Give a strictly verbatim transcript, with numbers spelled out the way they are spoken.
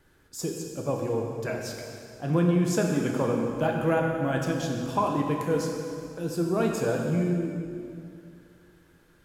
sits above your desk. And when you sent me the column, that grabbed my attention partly because as a writer, you